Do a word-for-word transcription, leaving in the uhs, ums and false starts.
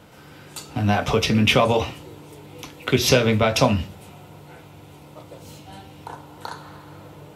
And that put him in trouble. Good serving by Tom.